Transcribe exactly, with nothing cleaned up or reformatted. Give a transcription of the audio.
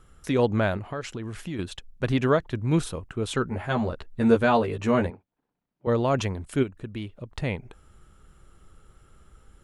The old man harshly refused, but he directed Musso to a certain hamlet in the valley adjoining, where lodging and food could be obtained.